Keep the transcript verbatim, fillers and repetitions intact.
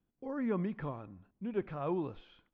Oreomicon nudicaulis.